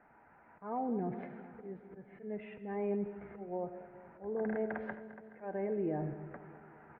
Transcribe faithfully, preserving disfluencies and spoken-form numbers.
Kaunas is the Finnish name for Olonets Karelia.